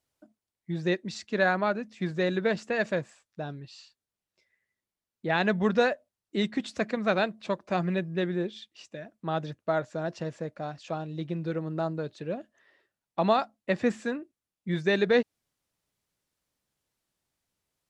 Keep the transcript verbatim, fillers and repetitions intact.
yüzde yetmiş iki Real Madrid, yüzde elli beş de Efes denmiş. Yani burada ilk üç takım zaten çok tahmin edilebilir. İşte Madrid, Barcelona, C S K şu an ligin durumundan da ötürü. Ama Efes'in yüzde elli beş